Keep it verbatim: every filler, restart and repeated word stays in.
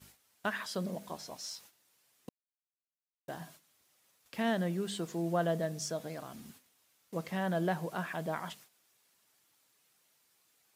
أحسن القصص. كان يوسف ولدا صغيرا وكان له أحد عشر